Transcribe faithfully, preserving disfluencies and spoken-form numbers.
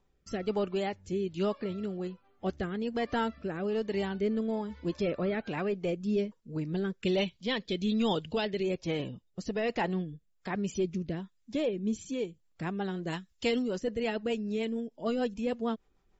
Saja board we at tea, jockling, you know, way. Or tani beta, clawe de ande no, which a oya clawe dead we melancole, Jan Chedinot, Guadriete, or Sebere Canoon, Camisie Juda, J, Monsieur, Camalanda, Kenu, Cedria Ben Yenu, or your dear one.